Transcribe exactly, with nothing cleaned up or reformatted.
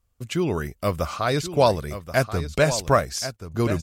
Jewelry of the highest quality at the best price. Go to